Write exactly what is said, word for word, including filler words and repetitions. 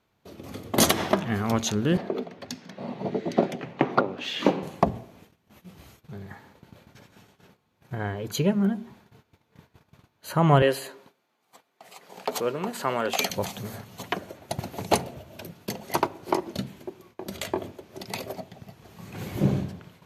Ha, ochildi. Xo'sh. Mana. Ha, ichiga mana samoryos. Ko'rdingmi? Samoryos tushib qolibdi.